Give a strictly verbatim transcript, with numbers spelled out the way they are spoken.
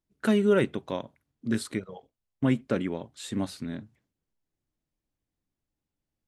いっかいぐらいとかですけど、まあ行ったりはしますね。